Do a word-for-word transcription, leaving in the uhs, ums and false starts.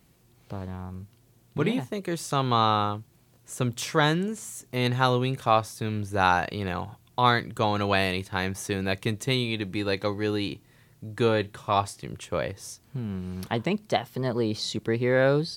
But um, what yeah. do you think are some uh, some trends in Halloween costumes that, you know, aren't going away anytime soon, that continue to be like a really good costume choice? Hmm. I think definitely superheroes.